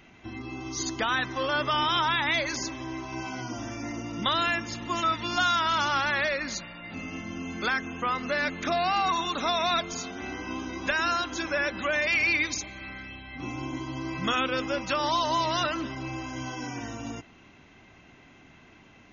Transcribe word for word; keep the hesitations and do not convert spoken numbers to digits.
Sky full of eyes, minds full of lies, black from their cold hearts down to their graves. Murder the dawn,